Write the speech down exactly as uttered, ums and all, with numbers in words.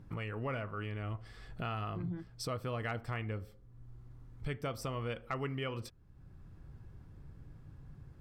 or whatever, you know. Um, mm-hmm. So I feel like I've kind of picked up some of it. I wouldn't be able to